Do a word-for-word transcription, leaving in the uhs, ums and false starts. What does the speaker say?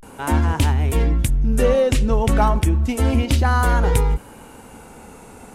There's no competition.